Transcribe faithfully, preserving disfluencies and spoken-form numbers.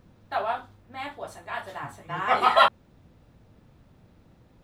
แต่ว่าแม่ผัวฉันก็อาจจะด่าฉันได้